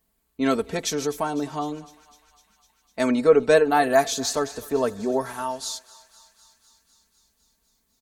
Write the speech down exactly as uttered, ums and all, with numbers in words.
You know, the pictures are finally hung. And when you go to bed at night, it actually starts to feel like your house.